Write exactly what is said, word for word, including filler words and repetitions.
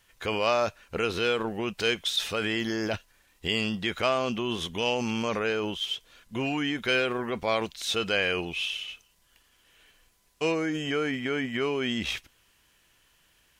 qua resergut ex favilla, indicandus gomreus, guic erga parce Deus. Oi, oi, oi, oi.